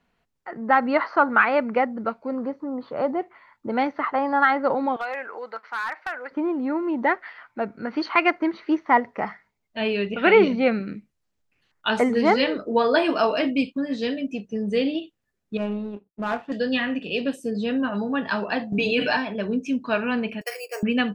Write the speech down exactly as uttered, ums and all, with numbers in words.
ده بيحصل معايا بجد، بكون جسمي مش قادر، دماغي سحلاني ان انا عايزه اقوم اغير الاوضه. فعارفه الروتين اليومي ده ما- مفيش حاجه بتمشي فيه سالكه ايوه دي غير حقيقة. الجيم. اصل الجيم. الجيم والله، واوقات بيكون الجيم انتي بتنزلي، يعني ما اعرفش الدنيا عندك ايه، بس الجيم عموما اوقات بيبقى لو انتي مقرره انك هتاخدي تمرينه